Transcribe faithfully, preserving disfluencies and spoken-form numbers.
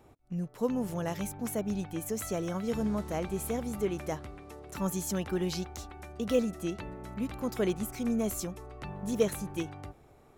Nous promouvons la responsabilité sociale et environnementale des services de l'État. Transition écologique, égalité, lutte contre les discriminations, diversité.